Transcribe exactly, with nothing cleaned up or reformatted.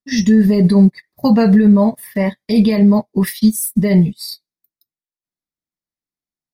bouche devait donc probablement faire également office d'anus.